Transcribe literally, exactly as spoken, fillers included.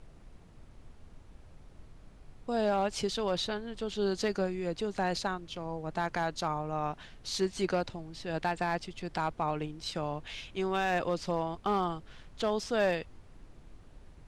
会哦，其实我生日就是这个月，就在上周，我大概找了十几个同学，大家一起去打保龄球，因为我从嗯周岁